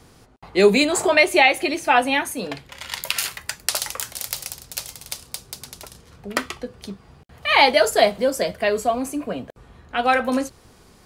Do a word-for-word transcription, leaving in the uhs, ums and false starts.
Eu vi nos comerciais que eles fazem assim. Puta que... É, deu certo, deu certo. Caiu só uns cinquenta. Agora vamos...